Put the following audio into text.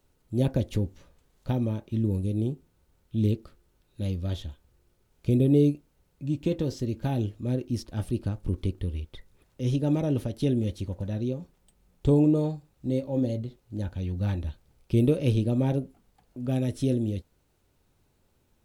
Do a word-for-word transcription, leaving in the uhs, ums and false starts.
nyaka chop kama iluonge ni Lake Naivasha. Kendo ne giketo sirikal mar East Africa Protectorate. E higa mar aluf achiel mia ochiko kod ariyo, tong'no ne omed nyaka Uganda. Kendo e higa mar gana achiel mia